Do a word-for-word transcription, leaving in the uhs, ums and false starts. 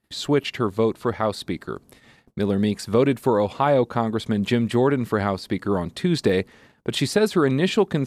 switched her vote for House Speaker. Miller Meeks voted for Ohio Congressman Jim Jordan for House Speaker on Tuesday, but she says her initial concern